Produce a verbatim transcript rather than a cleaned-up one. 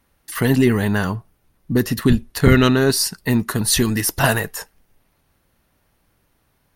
friendly right now, but it will turn on us and consume this planet.